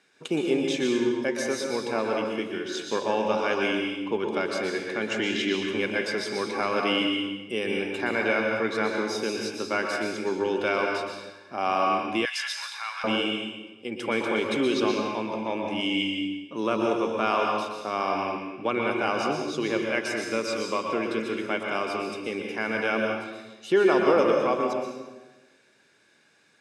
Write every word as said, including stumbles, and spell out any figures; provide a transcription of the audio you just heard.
Looking into excess mortality figures for all the highly COVID vaccinated countries, you're looking at excess mortality in Canada, for example, since the vaccines were rolled out. Um, the excess mortality in twenty twenty-two is on, on, on the level of about um, one in a thousand. So we have excess deaths of about thirty to thirty-five thousand in Canada. Here in Alberta, the province